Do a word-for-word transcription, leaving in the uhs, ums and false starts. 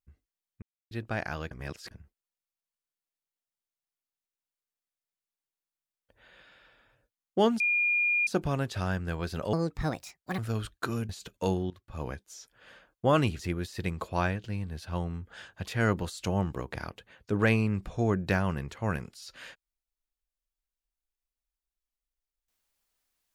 Narrated by Alec Maleskin. Once upon a time there was an old, old poet, one of those goodest old poets. One evening he was sitting quietly in his home. A terrible storm broke out. The rain poured down in torrents.